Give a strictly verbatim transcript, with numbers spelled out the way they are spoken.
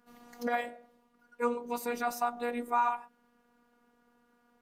Bem, eu, você já sabe derivar.